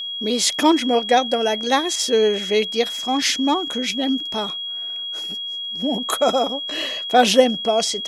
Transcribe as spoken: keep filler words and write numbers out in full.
Mais quand je me regarde dans la glace, euh, je vais dire franchement que je n'aime pas mon corps. Enfin, je l'aime pas, c'est